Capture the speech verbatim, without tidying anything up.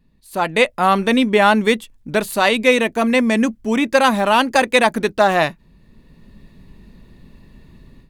ਸਾਡੇ ਆਮਦਨੀ ਬਿਆਨ ਵਿੱਚ ਦਰਸਾਈ ਗਈ ਰਕਮ ਨੇ ਮੈਨੂੰ ਪੂਰੀ ਤਰ੍ਹਾਂ ਹੈਰਾਨ ਕਰਕੇ ਰੱਖ ਦਿੱਤਾ ਹੈ।